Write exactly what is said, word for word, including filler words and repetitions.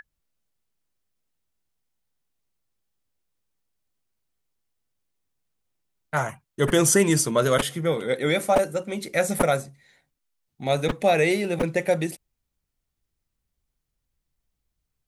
Ah, eu pensei nisso, mas eu acho que, meu, eu eu ia falar exatamente essa frase. Mas eu parei, levantei a cabeça.